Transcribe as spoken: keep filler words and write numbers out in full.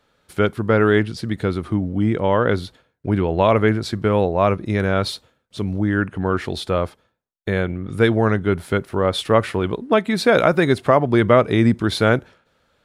fit for better agency because of who we are, as we do a lot of agency bill, a lot of E and S, some weird commercial stuff, and they weren't a good fit for us structurally. But like you said, I think it's probably about eighty percent